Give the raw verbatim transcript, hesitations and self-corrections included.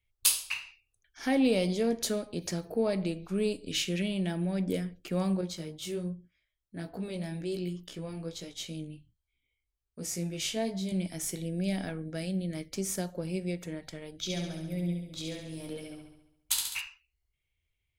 Hali ya joto itakuwa degree ishirini na moja kiwango cha juu na kumi na mbili kiwango cha chini. Usimbishaji ni asilimia arobaini na tisa, kwa hivyo tunatarajia manyunyu jioni ya leo.